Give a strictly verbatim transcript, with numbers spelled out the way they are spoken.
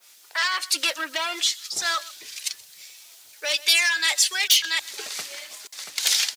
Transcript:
I have to get revenge, so right there on that switch, on that